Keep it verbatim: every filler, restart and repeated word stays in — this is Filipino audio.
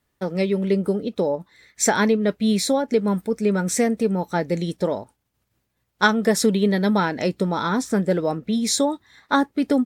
ngayong linggong ito sa anim na piso at limampu't limang sentimo kada litro. Ang gasolina naman ay tumaas ng dalawang piso at pitong